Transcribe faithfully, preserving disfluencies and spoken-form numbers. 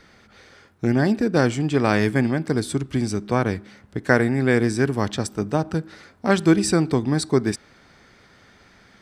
Înainte de a ajunge la evenimentele surprinzătoare pe care ni le rezervă această dată, aș dori să întocmesc o descriere